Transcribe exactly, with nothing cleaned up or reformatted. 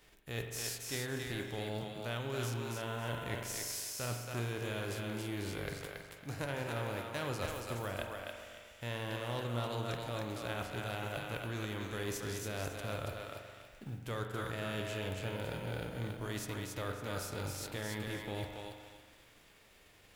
It scared people. That was not accepted as music. I know, like, that was a threat. And all the metal that comes after that, that really embraces that uh, darker edge and kind of uh, embracing darkness and scaring people,